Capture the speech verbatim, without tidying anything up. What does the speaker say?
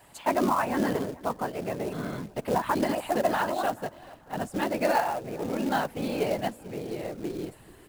مش حاجه معينه للطاقه الايجابيه، لكن لو حد بيحب معلش انا سمعت كده بيقولوا لنا في ناس بي, بي